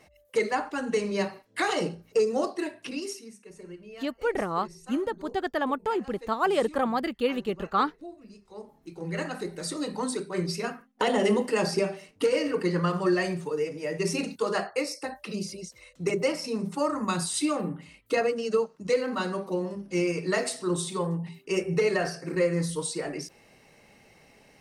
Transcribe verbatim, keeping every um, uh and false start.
que la pandemia cae en otra crisis que se venía. எப்படிடா இந்த புத்தகத்துல மட்டும் இப்படி தாலி இருக்கிற மாதிரி கேள்வி கேட்டிருக்கான்? Y con gran afectación en consecuencia a la democracia, que es lo que llamamos la infodemia, es decir, toda esta crisis de desinformación que ha venido de la mano con eh, la explosión eh, de las redes sociales.